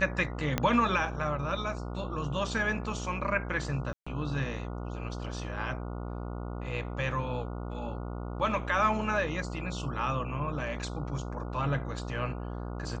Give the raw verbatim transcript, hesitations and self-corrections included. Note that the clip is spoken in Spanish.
Fíjate que, bueno, la, la verdad, las do, los dos eventos son representativos de, pues, de nuestra ciudad, eh, pero, oh, bueno, cada una de ellas tiene su lado, ¿no? La Expo, pues por toda la cuestión que se